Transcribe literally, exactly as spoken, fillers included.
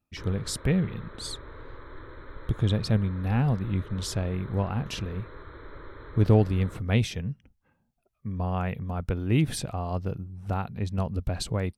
unusual experience, because it's only now that you can say, well, actually, with all the information, my my beliefs are that that is not the best way